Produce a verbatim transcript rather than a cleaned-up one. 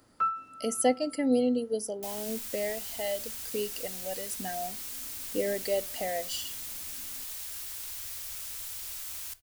A second community was along Bearhead Creek in what is now Beauregard Parish.